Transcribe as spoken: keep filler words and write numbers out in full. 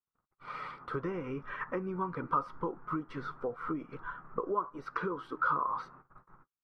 Today, anyone can pass boat bridges for free, but one is closed to cars.